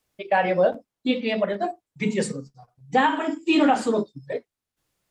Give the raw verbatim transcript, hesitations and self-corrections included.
के कार्य भयो के के पढ्यो त द्वितीय स्रोत छ जहाँ पनि तीनवटा स्रोत हुन्छ